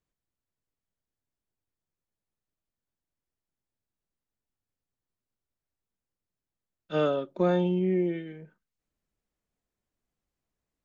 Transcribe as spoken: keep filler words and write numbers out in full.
呃，关于